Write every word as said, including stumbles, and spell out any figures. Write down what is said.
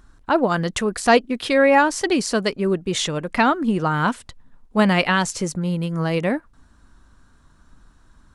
"I wanted to excite your curiosity so that you would be sure to come," he laughed, when I asked his meaning later.